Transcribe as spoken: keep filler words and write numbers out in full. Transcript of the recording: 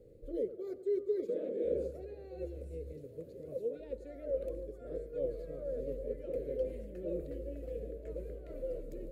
Three, one, two, three. Champions. And the book's not. What we got, Trigger? It's not. No, it's not.